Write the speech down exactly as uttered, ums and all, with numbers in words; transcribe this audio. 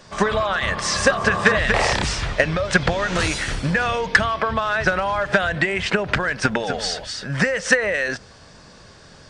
reliance, self-defense, and most importantly, no compromise on our foundational principles. This is